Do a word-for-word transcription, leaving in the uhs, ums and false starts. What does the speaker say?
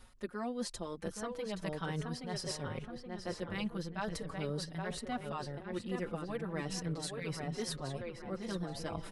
The girl was told that something of the kind was necessary, that the bank was about to close and her stepfather would either avoid arrest and disgrace in this way or kill himself.